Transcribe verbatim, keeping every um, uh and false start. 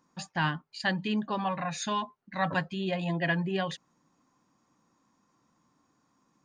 estar, sentint com el ressò repetia i engrandia els